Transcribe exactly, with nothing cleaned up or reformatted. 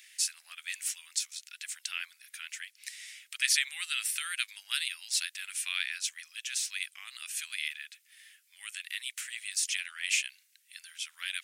and a lot of influence. It was a different time in the country. But they say more than a third of millennials identify as religiously unaffiliated, more than any previous generation. And there's a write-up